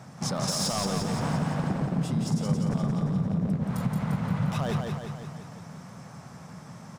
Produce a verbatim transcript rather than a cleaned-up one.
It's a solid piece of uh, pipe.